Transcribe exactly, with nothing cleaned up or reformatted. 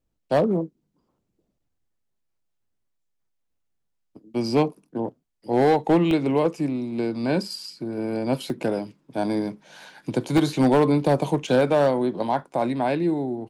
ايوه بالظبط. هو كل دلوقتي ال- الناس آه، نفس الكلام يعني. انت بتدرس لمجرد ان انت هتاخد شهادة ويبقى معاك تعليم عالي